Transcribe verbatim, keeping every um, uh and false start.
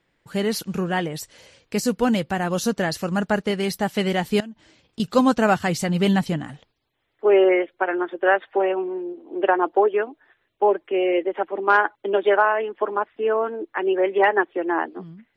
mujeres rurales. ¿Qué supone para vosotras formar parte de esta federación y cómo trabajáis a nivel nacional? Pues para nosotras fue un gran apoyo, porque de esa forma nos llega información a nivel ya nacional, ¿no? Uh-huh.